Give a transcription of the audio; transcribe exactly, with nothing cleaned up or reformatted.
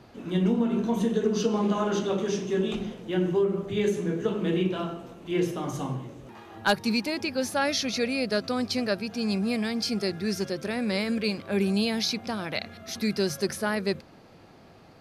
Një numër i konsiderueshëm antarësh nga kjo shoqëri janë bërë pjesë me plot merita, pjesë të ansamblit. Aktiviteti kësaj shoqërie daton që nga viti një mijë e nëntëqind e dyzet e tre me emrin Rinia Shqiptare, shtytës të kësaj